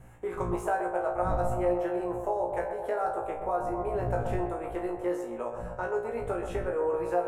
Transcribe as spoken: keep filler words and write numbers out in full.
Il commissario per la privacy Angeline Falk ha dichiarato che quasi milletrecento richiedenti asilo hanno diritto a ricevere un risarcimento